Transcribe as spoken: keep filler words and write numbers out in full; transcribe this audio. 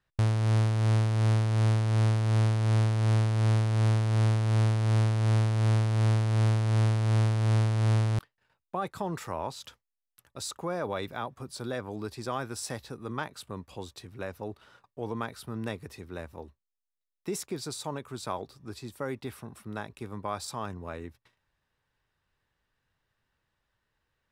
By contrast, a square wave outputs a level that is either set at the maximum positive level or the maximum negative level. This gives a sonic result that is very different from that given by a sine wave.